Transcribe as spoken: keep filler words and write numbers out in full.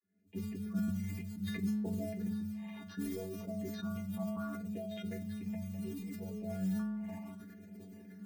Digte fra den engelske overklasse. Tidligere udkom digtsamling fra bare den somaliske anden i vores dreje.